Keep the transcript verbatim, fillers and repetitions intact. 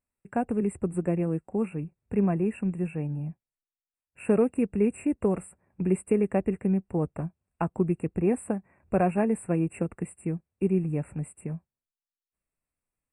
перекатывались под загорелой кожей при малейшем движении. Широкие плечи и торс блестели капельками пота, а кубики пресса поражали своей четкостью и рельефностью.